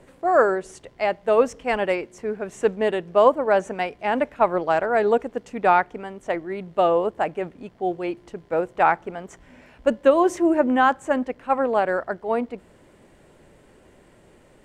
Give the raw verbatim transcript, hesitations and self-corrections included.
first at those candidates who have submitted both a resume and a cover letter. I look at the two documents, I read both, I give equal weight to both documents. But those who have not sent a cover letter are going to